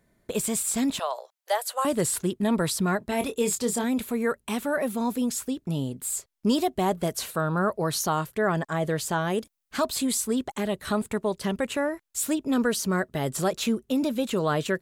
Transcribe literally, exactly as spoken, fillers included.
is essential. That's why the Sleep Number Smart Bed is designed for your ever-evolving sleep needs. Need a bed that's firmer or softer on either side? Helps you sleep at a comfortable temperature? Sleep Number Smart Beds let you individualize your